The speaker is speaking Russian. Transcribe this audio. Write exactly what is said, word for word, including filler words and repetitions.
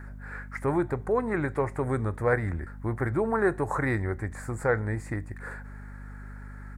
что вы-то поняли то, что вы натворили. Вы придумали эту хрень, вот эти социальные сети.